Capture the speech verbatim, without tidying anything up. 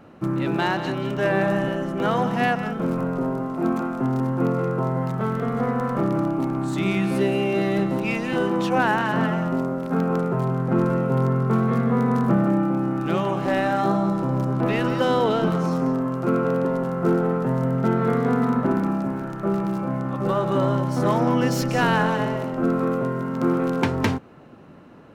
Imagine there's no heaven. It's easy if you try. No hell below us, above us only sky.